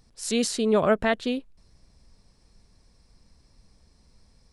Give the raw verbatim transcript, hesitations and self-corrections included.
Si, Signor Apache?